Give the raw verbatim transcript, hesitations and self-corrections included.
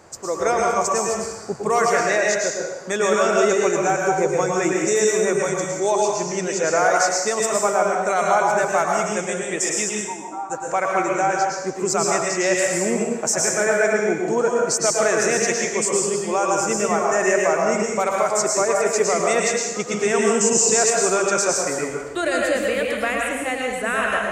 Os programas, nós temos o Progenética, melhorando aí a qualidade do rebanho leiteiro, do rebanho de corte de Minas Gerais. Temos trabalhado, trabalhos da EPAMIG também de pesquisa para a qualidade e o cruzamento de F um. A Secretaria da Agricultura está presente aqui com as suas vinculadas Imemater e EPAMIG para participar efetivamente e que tenhamos um sucesso durante essa feira. Durante o evento vai ser realizada